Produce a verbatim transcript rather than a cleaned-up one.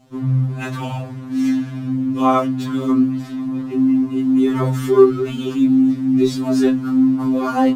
all. But, um, you know, for me, this wasn't quite